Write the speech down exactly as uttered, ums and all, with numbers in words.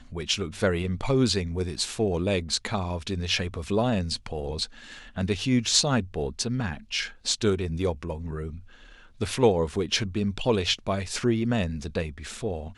which looked very imposing with its four legs carved in the shape of lion's paws, and a huge sideboard to match, stood in the oblong room, the floor of which had been polished by three men the day before.